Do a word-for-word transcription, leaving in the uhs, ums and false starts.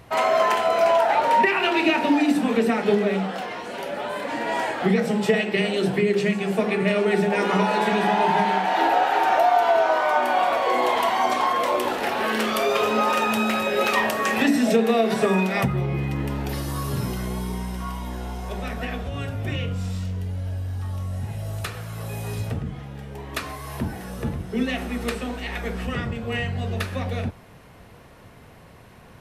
Now that we got the weed smokers out the way, we got some Jack Daniels, beer drinking, fucking hell-raising alcoholics in this motherfucker. This is a love song I wrote about that one bitch who left me for some Abercrombie wearing motherfucker.